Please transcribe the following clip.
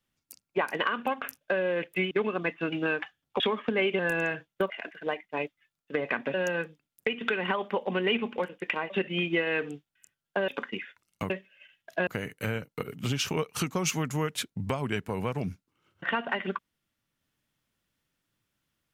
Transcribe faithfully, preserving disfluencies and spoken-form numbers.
Ja, een aanpak uh, die jongeren met een uh, zorgverleden dat en tegelijkertijd te werken aan uh, beter kunnen helpen om een leven op orde te krijgen die uh, uh, actief. Oké, okay. uh, okay. uh, er is gekozen voor het woord bouwdepot. Waarom? Het gaat eigenlijk